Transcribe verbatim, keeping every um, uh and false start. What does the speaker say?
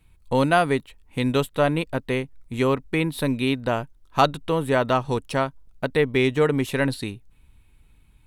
ਉਹਨਾਂ ਵਿਚ ਹਿੰਦੁਸਤਾਨੀ ਅਤੇ ਯੋਰਪੀਨ ਸੰਗੀਤ ਦਾ ਹੱਦ ਤੋਂ ਜ਼ਿਆਦਾ ਹੋਛਾ ਅਤੇ ਬੇਜੋੜ ਮਿਸ਼ਰਣ ਸੀ.